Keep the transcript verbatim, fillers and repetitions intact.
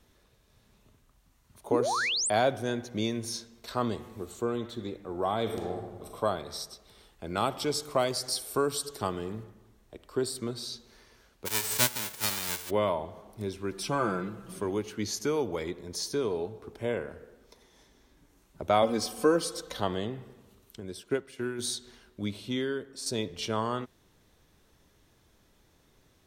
Of course, Advent means coming, referring to the arrival of Christ. And not just Christ's first coming at Christmas, but his second coming as well, his return for which we still wait and still prepare. About his first coming, in the Scriptures, we hear Saint John